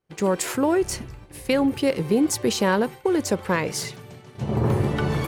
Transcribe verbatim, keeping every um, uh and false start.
George Floyd filmpje wint speciale Pulitzerprijs.